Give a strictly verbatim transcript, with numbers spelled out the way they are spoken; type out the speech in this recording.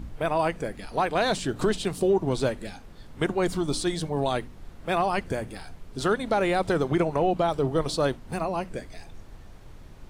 Man, I like that guy. Like last year, Christian Ford was that guy. Midway through the season, we're like, man, I like that guy. Is there anybody out there that we don't know about that we're going to say, man, I like that guy?